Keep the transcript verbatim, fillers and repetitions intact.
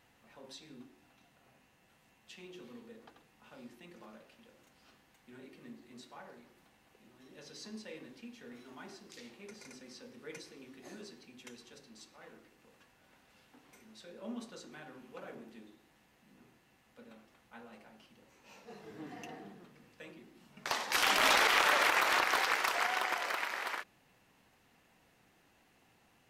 helps you change a little bit how you think about Aikido. You know, it can in inspire you. You know, as a sensei and a teacher, you know, my sensei, Ikeda Sensei, said the greatest thing you could do as a teacher is just inspire people. You know, so it almost doesn't matter what I would do, you know, but uh, I like Aikido. Thank you.